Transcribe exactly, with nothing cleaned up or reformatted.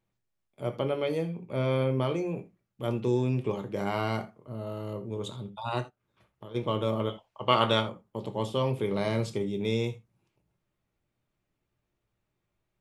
Apa namanya, eee, paling bantuin keluarga, eee, ngurus anak, paling kalau ada ada apa, ada waktu kosong freelance kayak gini.